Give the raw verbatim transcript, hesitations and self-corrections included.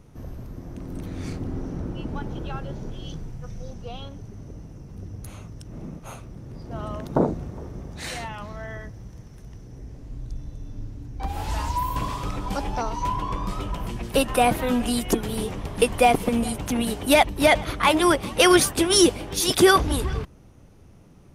We wanted y'all to see the full game. So, yeah, we're... we're back. What the? It definitely three. It definitely three. Yep, yep, I knew it. It was three. She killed me.